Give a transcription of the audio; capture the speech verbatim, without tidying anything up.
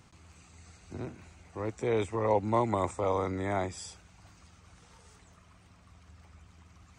Right there is where old Momo fell in the ice.